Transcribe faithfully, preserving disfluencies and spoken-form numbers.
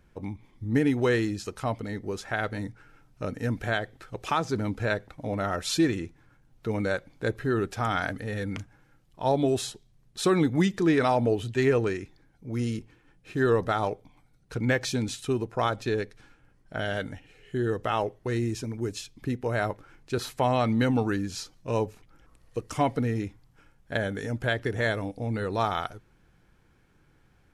In many ways, the company was having an impact, a positive impact on our city during that, that period of time. And almost, certainly weekly and almost daily, we hear about connections to the project and hear about ways in which people have just fond memories of the company and the impact it had on, on their lives.